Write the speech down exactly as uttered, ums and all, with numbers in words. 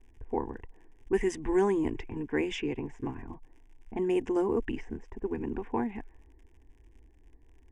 forward with his brilliant, ingratiating smile, and made low obeisance to the women before him.